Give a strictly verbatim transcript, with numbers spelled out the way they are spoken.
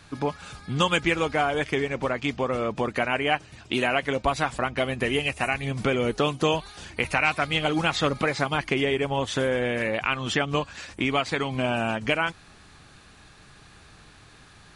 No me pierdo cada vez que viene por aquí, por, por Canarias, y la verdad que lo pasa francamente bien. Estará ni un pelo de tonto, estará también alguna sorpresa más que ya iremos eh, anunciando, y va a ser un uh, gran